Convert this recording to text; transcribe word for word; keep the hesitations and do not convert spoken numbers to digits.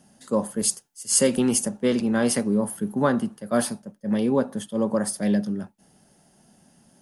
ohvrist, sest see kinnistab veelgi naise kui ohvri kuvandit ja kasvatab tema jõuetust olukorrast välja tulla.